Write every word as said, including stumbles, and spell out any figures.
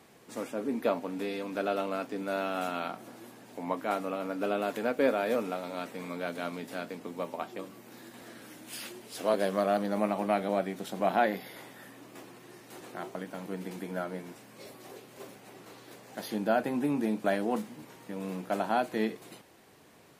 source of income, kundi yung dala lang natin na kung magkano lang ang dala natin na pera, yun lang ang ating magagamit sa ating pagbabakasyon. Sa bagay, marami naman ako nagawa dito sa bahay. Napalitan ko yung dingding namin. Kasi yung dating dingding, plywood, yung kalahati,